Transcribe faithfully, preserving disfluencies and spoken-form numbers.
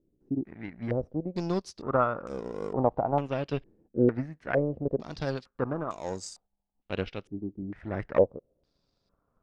Wie, wie hast du die genutzt? Oder äh, und auf der anderen Seite, äh, wie sieht es eigentlich mit dem Anteil der Männer aus bei der Stadt Siegen, die vielleicht auch